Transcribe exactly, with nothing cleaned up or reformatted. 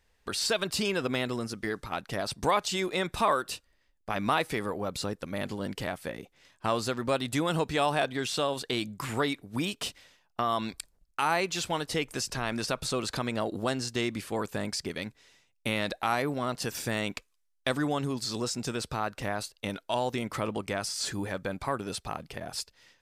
Number seventeen of the Mandolins of Beer podcast, brought to you in part by my favorite website, the Mandolin Cafe. How's everybody doing? Hope you all had yourselves a great week. Um, I just want to take this time. This episode is coming out Wednesday before Thanksgiving, and I want to thank everyone who's listened to this podcast and all the incredible guests who have been part of this podcast.